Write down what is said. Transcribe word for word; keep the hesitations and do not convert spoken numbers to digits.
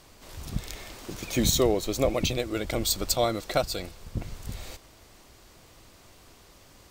with the two saws. There's not much in it when it comes to the time of cutting.